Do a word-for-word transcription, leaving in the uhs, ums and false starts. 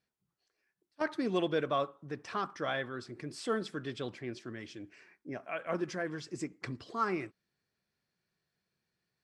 Talk to me a little bit about the top drivers and concerns for digital transformation. You know, are, are the drivers, is it compliance?